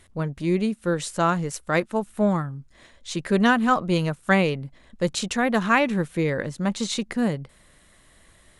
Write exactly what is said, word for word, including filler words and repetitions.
When Beauty first saw his frightful form, she could not help being afraid, but she tried to hide her fear as much as she could.